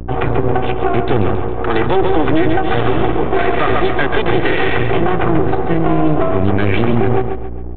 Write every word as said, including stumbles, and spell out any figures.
Étonnant. Quand les banques sont venues, c'est parti intégrité. On imagine